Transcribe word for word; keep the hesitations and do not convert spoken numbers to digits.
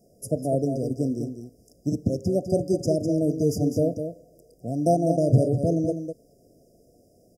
రావడం జరిగింది. ఇది ప్రతి ఒక్కరికి చేరాలనే ఉద్దేశంతో వంద నూట యాభై రూపాయలు